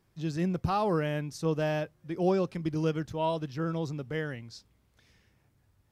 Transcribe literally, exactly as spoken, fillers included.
is in the power end so that the oil can be delivered to all the journals and the bearings.